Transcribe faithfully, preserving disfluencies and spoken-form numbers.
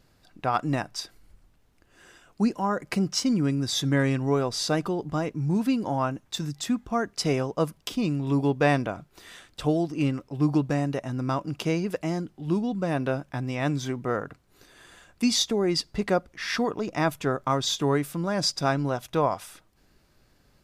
dot net. We are continuing the Sumerian royal cycle by moving on to the two-part tale of King Lugalbanda, told in Lugalbanda and the Mountain Cave and Lugalbanda and the Anzu Bird. These stories pick up shortly after our story from last time left off.